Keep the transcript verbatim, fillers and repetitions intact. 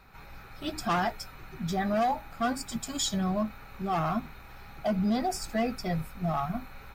He taught general constitutional law, administrative law,